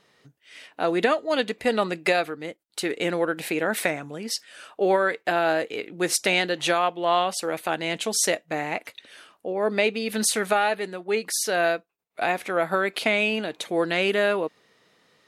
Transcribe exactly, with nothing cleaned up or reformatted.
Uh, we don't want to depend on the government to in order to feed our families, or uh, withstand a job loss or a financial setback, or maybe even survive in the weeks uh, after a hurricane, a tornado,